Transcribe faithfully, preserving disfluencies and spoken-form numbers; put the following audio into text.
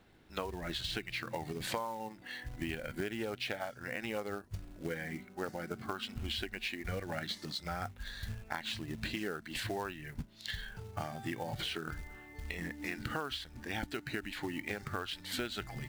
notarize a signature over the phone, via a video chat, or any other way whereby the person whose signature you notarized does not actually appear before you, uh, the officer, in, in person. They have to appear before you in person physically.